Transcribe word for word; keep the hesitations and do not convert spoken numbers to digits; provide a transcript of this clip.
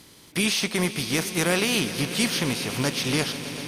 Пищиками пьес и ролей, ютившимися в ночлежке.